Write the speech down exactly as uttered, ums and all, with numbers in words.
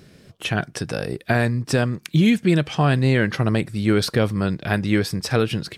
chat today. And um, you've been a pioneer in trying to make the U S government and the U S intelligence